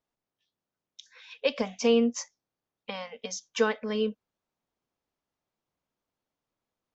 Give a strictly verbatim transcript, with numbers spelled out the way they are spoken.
It contains and is jointly